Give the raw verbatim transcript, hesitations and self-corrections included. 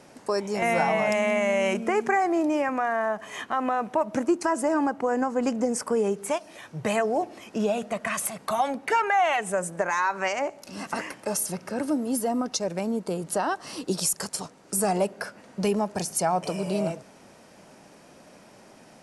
По-един Ей, тъй правим ние, ама, ама по, преди това вземаме по едно великденско яйце, бело, и ей така се комкаме за здраве. А свекърва ми взема червените яйца и ги скътва за лек, да има през цялата година. Е,